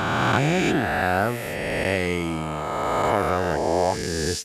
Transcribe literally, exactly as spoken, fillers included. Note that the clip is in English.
I have a